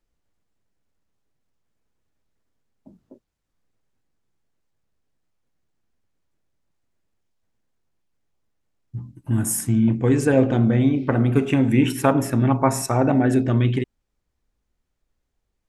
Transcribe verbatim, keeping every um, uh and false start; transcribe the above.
Assim, pois é, eu também, para mim que eu tinha visto, sabe, semana passada, mas eu também queria.